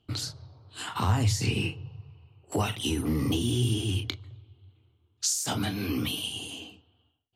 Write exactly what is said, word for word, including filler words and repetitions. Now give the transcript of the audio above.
I see what you need. Summon me.